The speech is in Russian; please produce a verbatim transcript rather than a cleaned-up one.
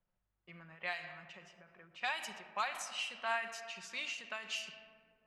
Именно реально начать себя приучать, эти пальцы считать, часы считать, щ